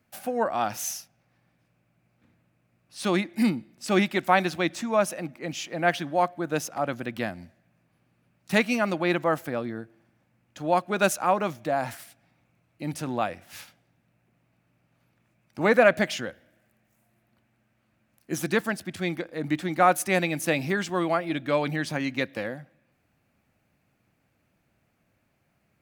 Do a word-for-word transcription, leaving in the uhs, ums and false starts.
for us so he, so he could find his way to us and, and, and actually walk with us out of it again. Taking on the weight of our failure to walk with us out of death into life. The way that I picture it is the difference between, between God standing and saying, here's where we want you to go and here's how you get there.